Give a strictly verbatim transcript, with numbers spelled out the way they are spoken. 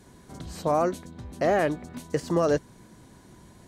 salt and small